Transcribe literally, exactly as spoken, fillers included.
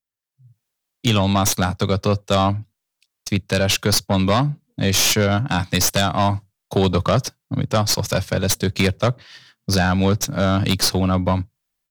Elon Musk látogatott a Twitteres központba, és átnézte a kódokat, amit a szoftverfejlesztők írtak az elmúlt X hónapban.